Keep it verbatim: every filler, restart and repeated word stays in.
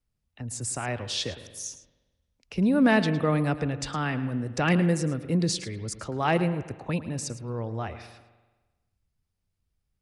and societal shifts. Can you imagine growing up in a time when the dynamism of industry was colliding with the quaintness of rural life?